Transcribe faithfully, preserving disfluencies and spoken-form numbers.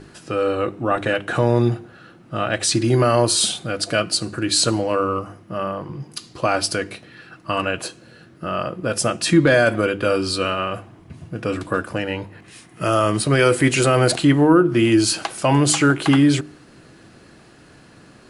The Roccat Kone uh, X C D mouse, that's got some pretty similar um, plastic on it. Uh, that's not too bad, but it does uh, it does require cleaning. Um, some of the other features on this keyboard, these thumbster keys.